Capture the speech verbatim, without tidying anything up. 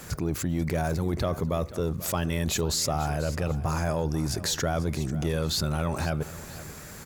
For you guys, and we talk about the financial side. I've got to buy all these extravagant gifts, and I don't have it.